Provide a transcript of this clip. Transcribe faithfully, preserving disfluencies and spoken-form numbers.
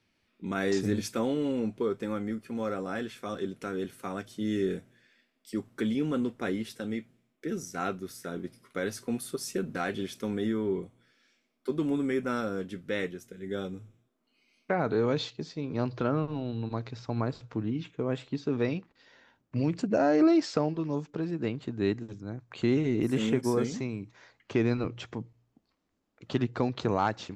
Mas eles Sim. estão. Pô, eu tenho um amigo que mora lá, eles falam, ele, tá, ele fala que, que o clima no país tá meio pesado, sabe? Que parece como sociedade, eles estão meio. Todo mundo meio da, de badges, tá ligado? Cara, eu acho que assim, entrando num- numa questão mais política, eu acho que isso vem muito da eleição do novo presidente deles, né? Porque ele Sim, chegou sim. assim, querendo, tipo, aquele cão que late